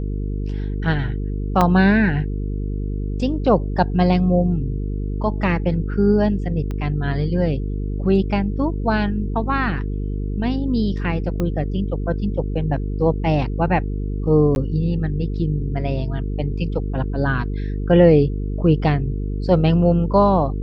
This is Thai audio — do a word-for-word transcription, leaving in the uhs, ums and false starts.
อ่าต่อมาจิ้งจกกับแมลงมุมก็กลายเป็นเพื่อนสนิทกันมาเรื่อยๆคุยกันทุกวันเพราะว่าไม่มีใครจะคุยกับจิ้งจกเพราะจิ้งจกเป็นแบบตัวแปลกว่าแบบเอออีนี่มันไม่กินแมลงมันเป็นจิ้งจกประหลาดๆก็เลยคุยกันส่วนแมงมุมก็